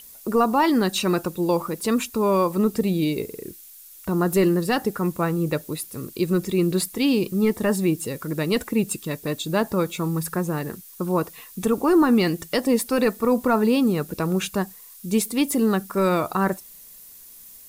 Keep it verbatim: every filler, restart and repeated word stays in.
Глобально, чем это плохо? Тем, что внутри там отдельно взятой компании, допустим, и внутри индустрии нет развития, когда нет критики, опять же, да, то, о чем мы сказали. Вот. Другой момент — это история про управление, потому что действительно к арт